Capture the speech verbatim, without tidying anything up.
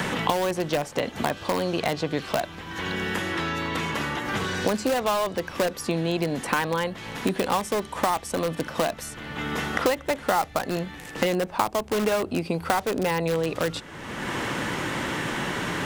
Always adjust it by pulling the edge of your clip. Once you have all of the clips you need in the timeline, you can also crop some of the clips. Click the crop button, and in the pop-up window, you can crop it manually or